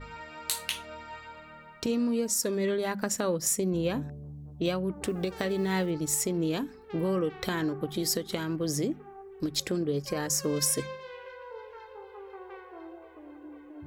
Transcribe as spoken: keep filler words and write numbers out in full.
Ttiimu y'essomero lya Kasawo Senior yawuttudde Kalinaabiri Senior goolo ttaano ku kiiso kya Mbuzi mu kitundu ekyasoose.